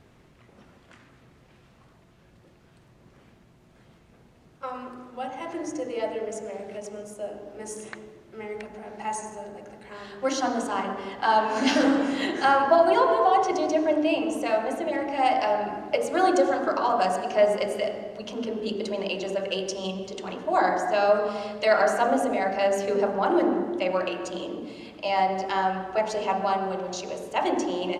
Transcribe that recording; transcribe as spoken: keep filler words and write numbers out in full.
Um, what happens to the other Miss Americas once the Miss America passes the, like, the crown? We're shunned aside. Um, um, well, we all move on to do different things. So Miss America, um, it's really different for all of us because it's that we can compete between the ages of eighteen to twenty-four. So there are some Miss Americas who have won when they were eighteen. And um, we actually had one when, when she was seventeen.